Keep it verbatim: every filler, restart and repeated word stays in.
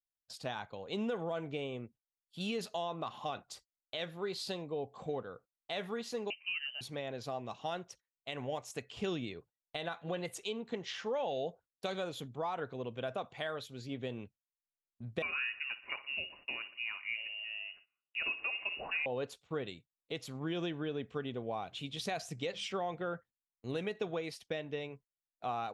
tackle. In the run game, he is on the hunt every single quarter. Every single this man is on the hunt and wants to kill you. And when it's in control, talking about this with Broderick a little bit, I thought Paris was even better. Oh, it's pretty. It's really, really pretty to watch. He just has to get stronger, limit the waist bending. Uh,